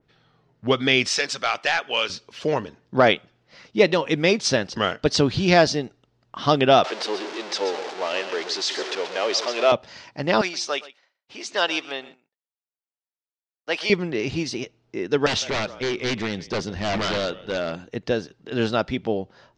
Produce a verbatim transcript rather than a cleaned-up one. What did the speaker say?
what made sense about that was Foreman. Right. Yeah, no, it made sense. Right. But so he hasn't hung it up until until Ryan brings the script to him. Now he's hung it up, and now he's like, he's not even like even he's the restaurant. Adrian's doesn't have the, the it does. There's not people